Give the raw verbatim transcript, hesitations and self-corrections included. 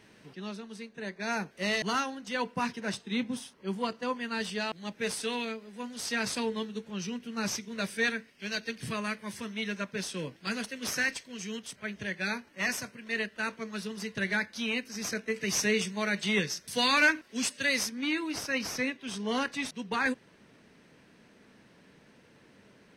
que nós vamos entregar é lá onde é o Parque das Tribos. Eu vou até homenagear uma pessoa, eu vou anunciar só o nome do conjunto na segunda-feira, eu ainda tenho que falar com a família da pessoa. Mas nós temos sete conjuntos para entregar. Essa primeira etapa nós vamos entregar quinhentas e setenta e seis moradias, fora os três mil e seiscentos lotes do bairro